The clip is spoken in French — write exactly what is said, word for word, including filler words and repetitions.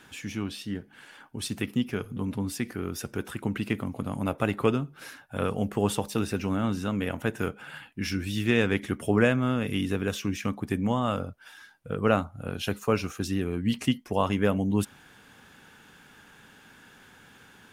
sujet aussi, aussi technique dont on sait que ça peut être très compliqué quand on n'a pas les codes. Euh, on peut ressortir de cette journée en se disant mais en fait je vivais avec le problème et ils avaient la solution à côté de moi. Euh, voilà, euh, chaque fois je faisais huit clics pour arriver à mon dossier.